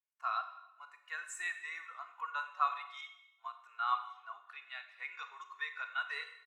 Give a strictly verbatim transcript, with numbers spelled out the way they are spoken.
ಮತ್ತು ಕೆಲ್ಸೇ ದೇವ್ರು ಅನ್ಕೊಂಡಂಥವ್ರಿಗೆ ಮತ್ತು ನಾವು ಈ ನೌಕರಿನ್ಯಾಗ ಹೆಂಗ ಹುಡುಕ್ಬೇಕನ್ನೋದೇ